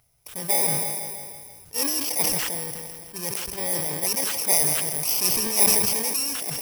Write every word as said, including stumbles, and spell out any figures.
In each episode, we explore the latest trends that are shaping the opportunities and